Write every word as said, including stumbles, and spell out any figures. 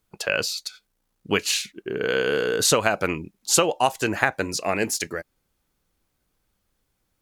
test, which uh, so happen so often happens on Instagram.